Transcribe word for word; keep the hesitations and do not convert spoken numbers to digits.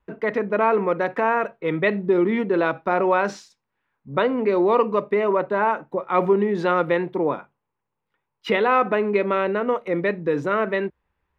cathédrale mo Dakar e mbedde rue de la Paroisse bange worgo pewata ko avenue Jean vingt-trois cela bange ma nano e mbedde Jean vingt-trois